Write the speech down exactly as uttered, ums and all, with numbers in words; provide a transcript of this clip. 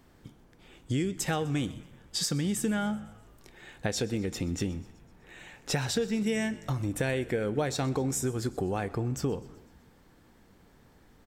You tell me 是什么意思呢？来设定一个情境，假设今天哦，你在一个外商公司或是国外工作，